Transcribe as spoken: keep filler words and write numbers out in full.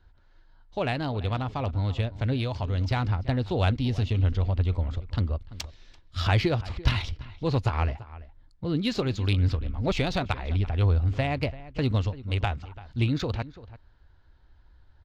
后来呢，我就帮他发了朋友圈，反正也有好多人加他。但是做完第一次宣传之后，他就跟我说：“探哥，还是要做代理。”我说：“咋嘞？”我说：“你说的做零售的嘛，我宣传代理，大家会很反感。”他就跟我说：“没办法，零售它